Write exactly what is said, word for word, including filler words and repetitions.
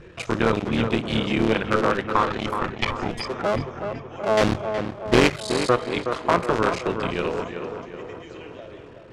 We're going to leave the E U and hurt our economy for decades to come. Um, they've struck a controversial deal